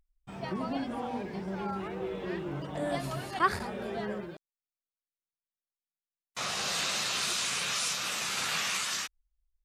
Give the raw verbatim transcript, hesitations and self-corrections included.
Äh, Fach.